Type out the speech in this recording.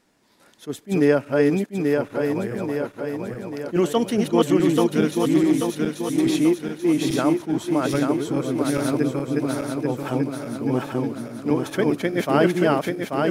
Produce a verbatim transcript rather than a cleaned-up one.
So it's been there, it's been there, you know, some things God uses to shape examples, examples of Him. You know, it's twenty twenty-five, twenty-five.